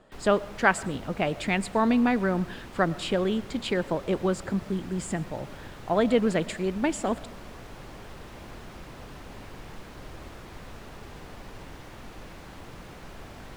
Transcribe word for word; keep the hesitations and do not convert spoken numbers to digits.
So trust me, okay, transforming my room from chilly to cheerful, it was completely simple. All I did was I treated myself to